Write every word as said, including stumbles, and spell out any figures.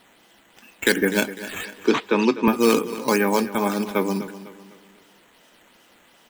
Кэргэнэ кыыстаммыт маһы ойоҕун таҥаһын сабын